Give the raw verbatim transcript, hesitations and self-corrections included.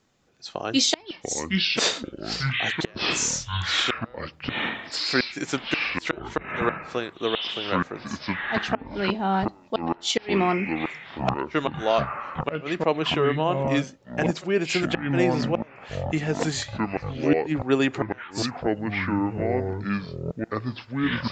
It's fine. He's shameless. He's shameless. I guess. Sure. It's a bit straight from the wrestling, the wrestling reference. I tried really hard. What about Shurimon? Shurimon a lot. My only problem with Shurimon is, and it's weird, it's in the Japanese as well. He has this really, really pronounced. My only problem with Shurimon is, and it's weird.